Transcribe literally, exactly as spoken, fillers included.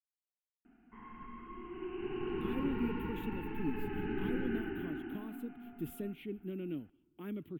I will be a person of peace. I will not cause gossip, dissension. No, no, no. I'm a person